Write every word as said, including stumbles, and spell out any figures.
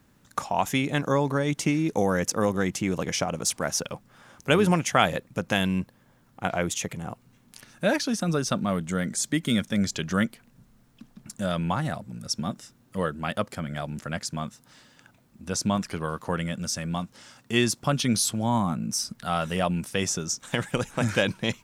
coffee and Earl Grey tea, or it's Earl Grey tea with like a shot of espresso. But I always want to try it, but then I, I always chicken out. It actually sounds like something I would drink. Speaking of things to drink, uh, my album this month, or my upcoming album for next month, this month because we're recording it in the same month, is Punching Swans, uh, the album Faces. I really like that name.